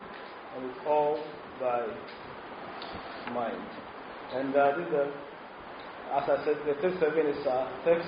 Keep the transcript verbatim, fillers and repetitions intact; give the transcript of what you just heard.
and with all thy mind. And uh, I think that, as I said, the third seven is uh, text